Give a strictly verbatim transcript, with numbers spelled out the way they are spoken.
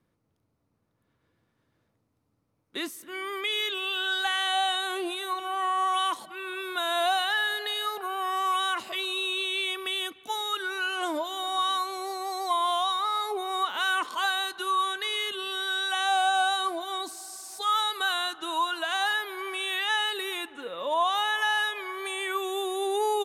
بسم الله الرحمن الرحيم قل هو الله أحد الله الصمد لم يلد ولم يولد